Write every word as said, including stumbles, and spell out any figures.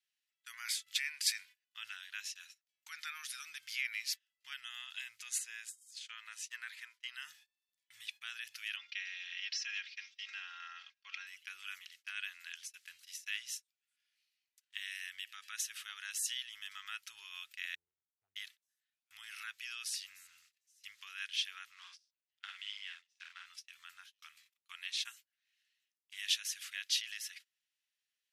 Tomás Jensen. Hola, gracias. Cuéntanos de dónde vienes. Bueno, entonces yo nací en Argentina. Mis padres tuvieron que irse de Argentina por la dictadura militar en el setenta y seis. Eh, mi papá se fue a Brasil y mi mamá tuvo que ir muy rápido sin, sin poder llevarnos a mí y a mis hermanos y hermanas con, con ella. Y ella se fue a Chile, se